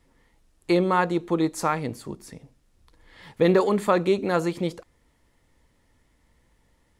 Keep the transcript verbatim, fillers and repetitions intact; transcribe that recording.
Immer die Polizei hinzuziehen. Wenn der Unfallgegner sich nicht